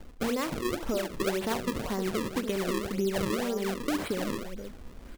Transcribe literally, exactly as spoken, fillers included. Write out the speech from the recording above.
When asked to post, it was at this time this beginning to be regularly appreciated.